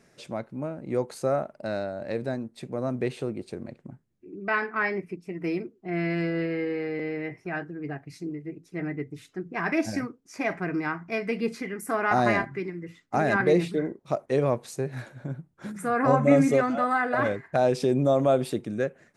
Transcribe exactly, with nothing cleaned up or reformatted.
Çalışmak mı yoksa e, evden çıkmadan beş yıl geçirmek mi? Ben aynı fikirdeyim. Ee, ya dur bir dakika, şimdi de ikileme de düştüm. Ya beş Evet. yıl şey yaparım ya. Evde geçiririm. Sonra hayat Aynen. benimdir. Aynen Dünya beş benim. yıl ha- ev hapsi. Sonra o bir Ondan milyon sonra dolarla evet her şey normal bir şekilde.